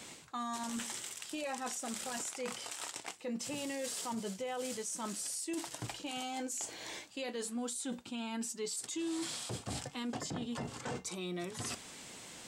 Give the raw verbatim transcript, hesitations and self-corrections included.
Um, here I have some plastic containers from the deli. There's some soup cans. Here there's more soup cans. There's two empty containers.